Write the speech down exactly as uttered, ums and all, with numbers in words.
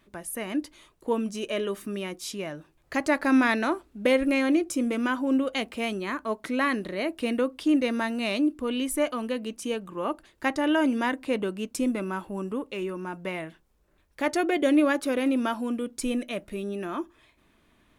pasent kuom ji eluf mia achiel. Kata kamano, ber ng'eyo ni timbe mahundu e Kenya ok landre kendo kinde mang'eny polise onge gi tiegruok kata lony mar kedo gi timbe mahundu e yo maber. Kata obedo ni wachore ni mahundu tin e pinyno,